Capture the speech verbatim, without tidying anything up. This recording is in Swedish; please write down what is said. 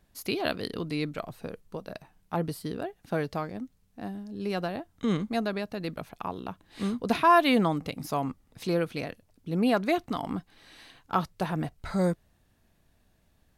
investerar vi och det är bra för både arbetsgivare, företagen, eh, ledare, mm. medarbetare. Det är bra för alla. Mm. Och det här är ju någonting som fler och fler blir medvetna om. Att det här med purpose